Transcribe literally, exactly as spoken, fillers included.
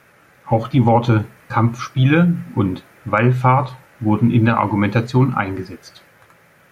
Auch die Worte „Kampfspiele“ und „Wallfahrt“ wurden in der Argumentation eingesetzt.